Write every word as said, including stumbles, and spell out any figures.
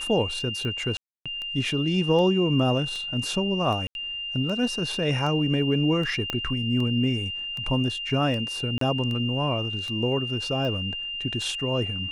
For, said Sir Tristram, ye shall leave all your malice, and so will I, and let us assay how we may win worship between you and me upon this giant Sir Nabon le Noir that is lord of this island, to destroy him.